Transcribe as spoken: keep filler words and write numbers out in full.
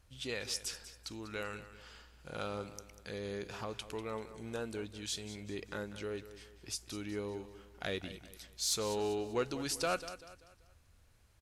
just to learn um, uh, how to program in Android using the Android Studio I D E. So where do we start?